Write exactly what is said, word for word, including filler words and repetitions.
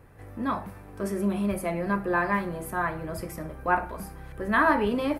No. Entonces imagínense, había una plaga en esa y una sección de cuartos. Pues nada, vine,